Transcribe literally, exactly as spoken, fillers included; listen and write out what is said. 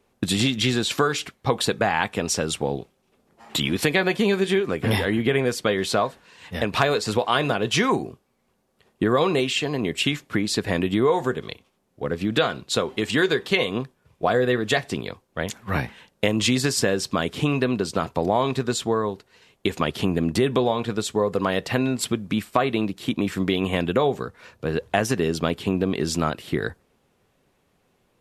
Jesus first pokes it back and says, well, do you think I'm the king of the Jews? Like, yeah. are you getting this by yourself? Yeah. And Pilate says, well, I'm not a Jew. Your own nation and your chief priests have handed you over to me. What have you done? So if you're their king, why are they rejecting you, right? Right. And Jesus says, my kingdom does not belong to this world. If my kingdom did belong to this world, then my attendants would be fighting to keep me from being handed over. But as it is, my kingdom is not here.